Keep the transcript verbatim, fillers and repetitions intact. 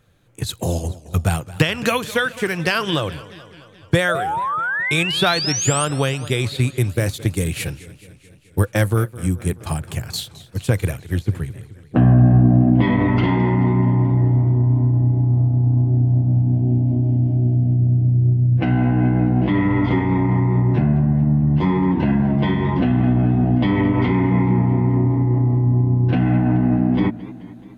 is all about. Then go search it and download it. Buried inside the John Wayne Gacy investigation, wherever you get podcasts. Or check it out. Here's the preview.